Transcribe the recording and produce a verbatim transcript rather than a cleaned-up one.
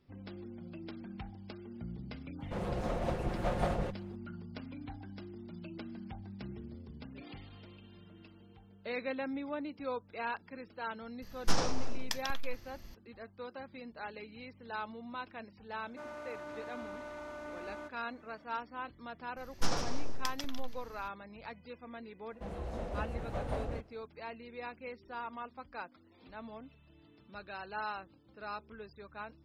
Eegalammiiwwan Itoophiyaa kiristaanonni soddomni Liibiyaa keessatti hidhattoota fiinxaaleeyyii Islaamummaa kan Islaamic State jedhamuun walakkaan rasaasaan mataarra rukutamanii kaan immoo gorra'amanii ajjeefamanii booda haalli baqattoota Itoophiyaa Liibiyaa keessaa maal fakkaata? Namoonni magaalaa Tiraapulis yookaan